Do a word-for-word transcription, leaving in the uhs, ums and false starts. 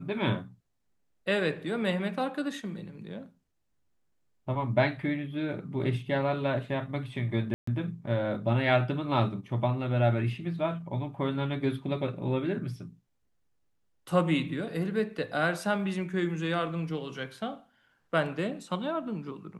Değil mi? Evet diyor. Mehmet arkadaşım benim diyor. Tamam, ben köyünüzü bu eşkıyalarla şey yapmak için gönderdim. Ee, bana yardımın lazım. Çobanla beraber işimiz var. Onun koyunlarına göz kulak olabilir misin? Tabii diyor. Elbette. Eğer sen bizim köyümüze yardımcı olacaksan ben de sana yardımcı olurum.